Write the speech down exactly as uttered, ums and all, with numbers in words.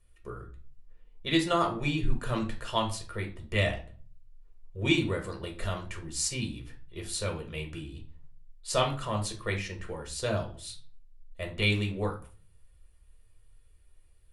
It is not we who come to consecrate the dead. We reverently come to receive, if so it may be, some consecration to ourselves and daily work